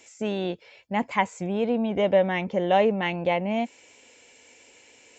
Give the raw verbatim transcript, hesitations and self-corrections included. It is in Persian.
حسی، نه تصویری میده به من که لای منگنه